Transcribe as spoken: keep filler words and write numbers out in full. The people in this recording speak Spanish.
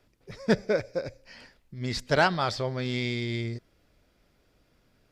mis tramas o mi...